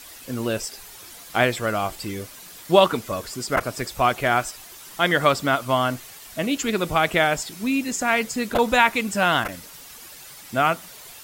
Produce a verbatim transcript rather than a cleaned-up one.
in the list I just read off to you. Welcome, folks, to the SmackDown six podcast. I'm your host, Matt Vaughn, and each week of the podcast, we decide to go back in time. Not